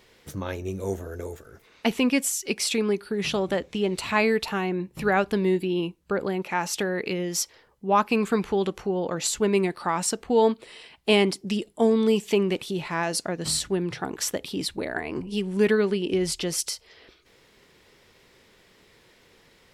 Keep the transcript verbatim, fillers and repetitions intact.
mining over and over. I think it's extremely crucial that the entire time throughout the movie, Burt Lancaster is walking from pool to pool or swimming across a pool, and the only thing that he has are the swim trunks that he's wearing. He literally is just